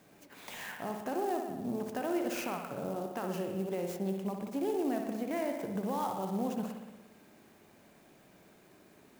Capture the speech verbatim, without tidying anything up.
Второе, второй шаг, также является неким определением и определяет два возможных